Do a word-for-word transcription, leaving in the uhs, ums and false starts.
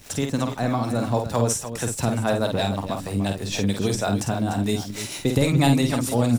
trete noch einmal unseren Haupthaus Chris Tannheiser, der nochmal verhindert ist. Schöne Grüße an Tanne, an dich. Wir denken an dich und freuen